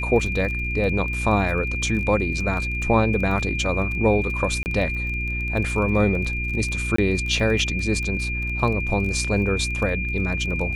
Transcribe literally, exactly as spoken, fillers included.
quarterdeck dared not fire at the two bodies that, twined about each other, rolled across the deck, and for a moment Mister Frere's cherished existence hung upon the slenderest thread imaginable.